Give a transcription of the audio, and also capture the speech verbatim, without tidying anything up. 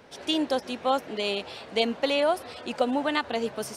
distintos tipos de, de empleos y con muy buena predisposición.